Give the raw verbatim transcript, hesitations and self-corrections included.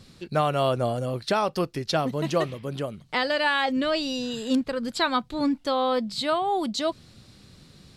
No, no, no, no. Ciao a tutti, ciao, buongiorno, buongiorno. E allora noi introduciamo appunto Joe. Joe